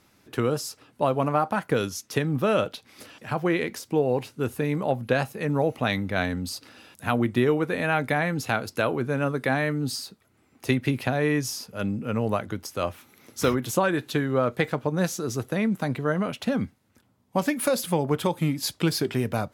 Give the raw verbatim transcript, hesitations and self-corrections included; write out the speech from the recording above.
to us by one of our backers, Tim Vert. Have we explored the theme of death in role-playing games? How we deal with it in our games, how it's dealt with in other games, T P Ks, and, and all that good stuff. So we decided to uh, pick up on this as a theme. Thank you very much, Tim. Well, I think, first of all, we're talking explicitly about